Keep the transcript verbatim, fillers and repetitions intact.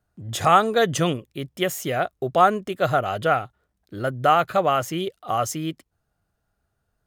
झाङ्गझुङ्ग् इत्यस्य उपान्तिकः राजा लद्दाखवासी आसीत्।